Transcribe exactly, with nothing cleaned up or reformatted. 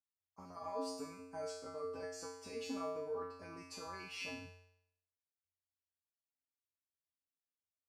Anna Austin asked about the acceptation of the word alliteration.